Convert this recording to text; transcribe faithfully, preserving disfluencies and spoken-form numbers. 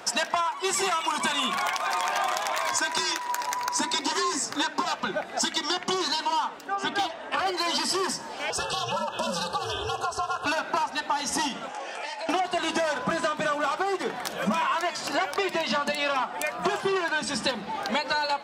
Ce n'est pas ici en Mauritanie. Ce qui, ce qui divise les peuples, ce qui méprise les Noirs, ce qui règne l'injustice, ce qui leur place n'est pas ici. Notre leader, président Ben Ali Abed, va avec l'appui des gens de l'Irak défier le système. Maintenant, la